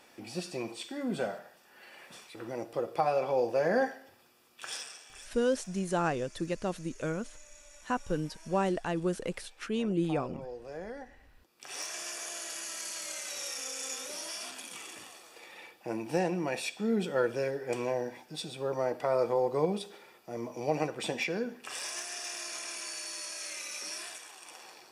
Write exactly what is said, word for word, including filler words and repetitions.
existing screws are. So we're going to put a pilot hole there. First desire to get off the Earth happened while I was extremely young. Hole there. And then my screws are there and there. This is where my pilot hole goes. I'm one hundred percent sure.